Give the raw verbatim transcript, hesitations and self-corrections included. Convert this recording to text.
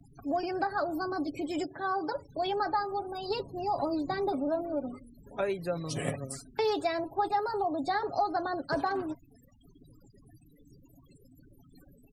Boyum daha uzamadı, küçücük kaldım. Boyumadan vurmayı yetmiyor, o yüzden de vuramıyorum. Ay canım. Büyüyeceğim, kocaman olacağım, o zaman adam...